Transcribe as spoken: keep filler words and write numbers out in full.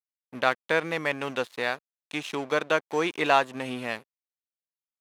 Doctor ਨੇ ਮੈਨੂੰ ਦੱਸਿਆ ਕਿ ਸ਼ੂਗਰ ਦਾ ਕੋਈ ਇਲਾਜ ਨਹੀਂ ਹੈ।